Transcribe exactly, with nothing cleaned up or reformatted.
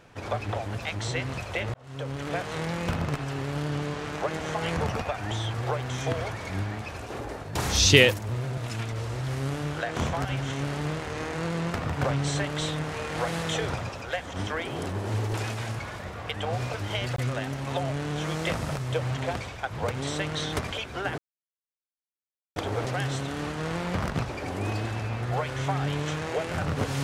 Button exit, dip, double left. Right five over bumps, right four. Shit. Left five. Right six, right two, left three. Into open head left, long through dip, don't cut, and right six, keep left. To the rest. Right five, one hundred.